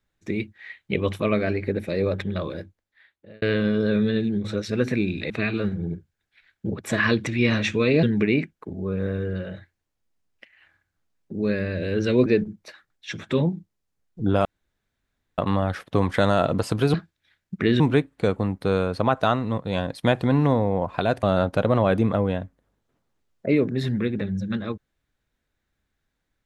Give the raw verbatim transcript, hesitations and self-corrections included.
دي يبقى اتفرج عليه كده في اي وقت من الاوقات. آه، من المسلسلات اللي فعلا واتسحلت فيها شويه بريك و وذا وجد، شفتهم؟ لا ما شفتهمش انا، بس بريزون بريزون بريك كنت سمعت عنه، يعني سمعت منه حلقات، آه، تقريبا هو قديم قوي يعني. ايوه، بريزون بريك ده من زمان قوي.